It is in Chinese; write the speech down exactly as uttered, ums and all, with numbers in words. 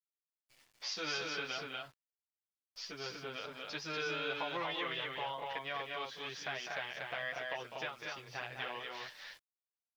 是的，是的，是的，是的，是的，就是好不容易有阳光，肯定要多出去晒一晒，大概是抱着这样的心态就